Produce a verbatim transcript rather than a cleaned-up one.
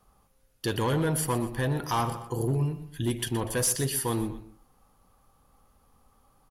Der Dolmen von Pen ar Run liegt nordwestlich von